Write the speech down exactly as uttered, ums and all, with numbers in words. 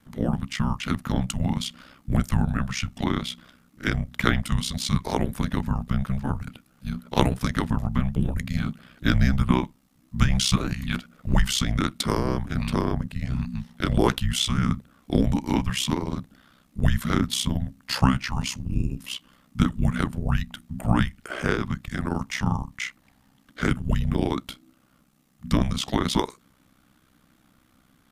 or the church have come to us, went through our membership class, and came to us and said, I don't think I've ever been converted. Yeah. I don't think I've ever been born again, and ended up being saved. We've seen that time and time again. Mm-hmm. And like you said, on the other side, we've had some treacherous wolves that would have wreaked great havoc in our church had we not done this class. I,